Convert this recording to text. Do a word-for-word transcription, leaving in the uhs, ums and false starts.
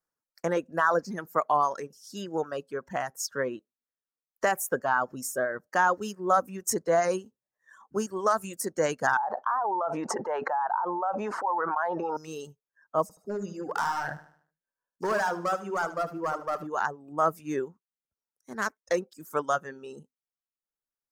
and acknowledge him for all, and he will make your path straight. That's the God we serve. God, we love you today. We love you today, God. I love you today, God. I love you for reminding me of who you are. Lord, I love you. I love you. I love you. I love you. And I thank you for loving me.